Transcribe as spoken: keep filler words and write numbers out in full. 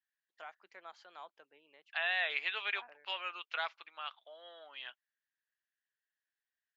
O tráfico internacional também, né? Tipo, é, e resolveria cara... o problema do tráfico de maconha.